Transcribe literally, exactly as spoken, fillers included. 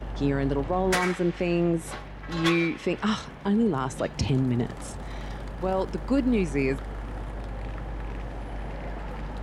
gear and little roll-ons and things, you think, oh, only lasts like ten minutes. Well, the good news is